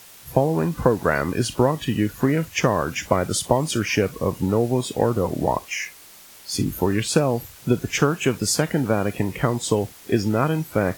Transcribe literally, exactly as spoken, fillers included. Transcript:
Following program is brought to you free of charge by the sponsorship of Novus Ordo Watch. See for yourself that the Church of the Second Vatican Council is not in fact